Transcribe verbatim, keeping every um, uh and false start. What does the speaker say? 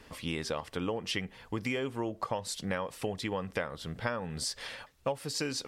years after launching, with the overall cost now at forty-one thousand pounds. Officers